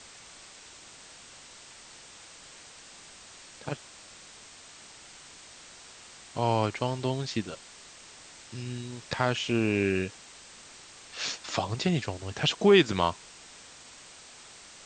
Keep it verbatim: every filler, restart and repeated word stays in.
它哦，装东西的。嗯，它是房间里装东西，它是柜子吗？